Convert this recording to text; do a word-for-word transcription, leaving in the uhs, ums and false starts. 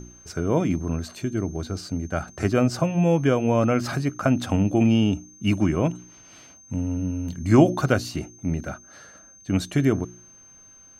그래서요 이분을 스튜디오로 모셨습니다. 대전 성모병원을 사직한 전공의이고요. 음, 류옥하다 씨입니다. 지금 스튜디오